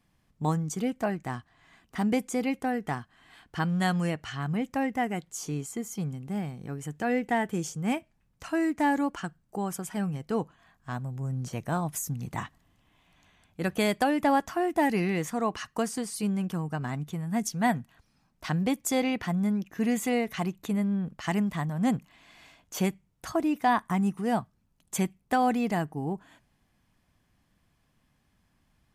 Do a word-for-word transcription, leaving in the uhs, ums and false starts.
먼지를 떨다, 담뱃재를 떨다, 밤나무에 밤을 떨다 같이 쓸 수 있는데 여기서 떨다 대신에 털다로 바꿔서 사용해도 아무 문제가 없습니다. 이렇게 떨다와 털다를 서로 바꿔 쓸 수 있는 경우가 많기는 하지만 담뱃재를 받는 그릇을 가리키는 바른 단어는 재떨이가 아니고요. 재떨이라고